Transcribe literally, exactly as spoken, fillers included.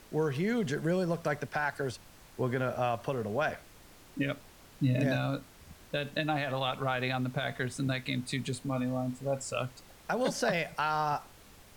were huge. It really looked like the Packers were going to uh, put it away. Yep. Yeah, yeah. No, that, and I had a lot riding on the Packers in that game too, just money line, so that sucked. I will say, uh,